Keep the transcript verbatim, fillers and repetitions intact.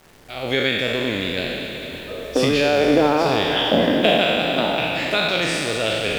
Ovviamente a domenica. Sì, sì. Tanto nessuno sa.